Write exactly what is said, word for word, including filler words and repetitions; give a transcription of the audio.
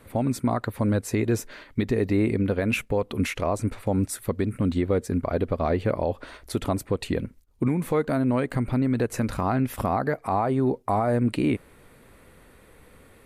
Performance-Marke von Mercedes mit der Idee, eben Rennsport und Straßenperformance zu verbinden und jeweils in beide Bereiche auch zu transportieren. Und nun folgt eine neue Kampagne mit der zentralen Frage: Are you A M G?